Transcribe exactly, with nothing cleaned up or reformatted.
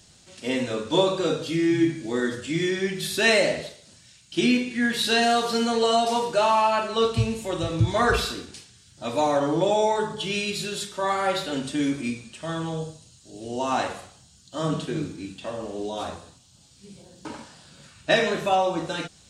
In the book of Jude, where Jude says, keep yourselves in the love of God, looking for the mercy of our Lord Jesus Christ unto eternal life. Unto eternal life. Heavenly Father, we thank you.